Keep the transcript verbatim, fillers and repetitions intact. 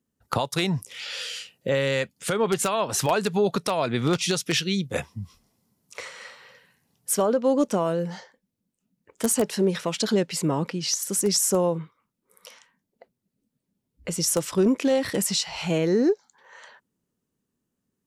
Katrin, äh, fangen wir jetzt an. Das Waldenburger Tal, wie würdest du das beschreiben? Das Waldenburger Tal, das hat für mich fast ein bisschen etwas Magisches. Das ist so, es ist so freundlich, es ist hell.